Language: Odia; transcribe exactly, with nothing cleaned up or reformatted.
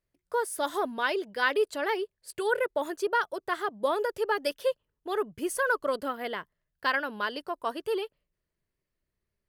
ଏକ ଶହ ମାଇଲ୍ ଗାଡ଼ି ଚଳାଇ ଷ୍ଟୋର୍‌ରେ ପହଞ୍ଚିବା ଓ ତାହା ବନ୍ଦ ଥିବା ଦେଖି ମୋର ଭୀଷଣ କ୍ରୋଧ ହେଲା, କାରଣ ମାଲିକ କହିଥିଲେ